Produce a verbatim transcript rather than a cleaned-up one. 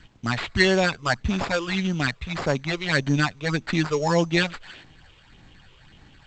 My spirit, my peace I leave you, my peace I give you. I do not give it to you as the world gives.